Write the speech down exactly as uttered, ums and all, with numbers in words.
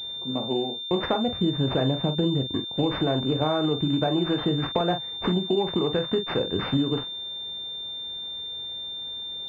Und zwar mit Hilfe seiner Verbündeten. Russland, Iran und die libanesische Hisbollah sind die großen Unterstützer des syrischen